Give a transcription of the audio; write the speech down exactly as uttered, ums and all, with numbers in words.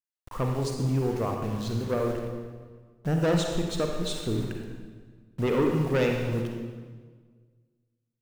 crumbles the mule droppings in the road, and thus picks up his food, the oaten grain that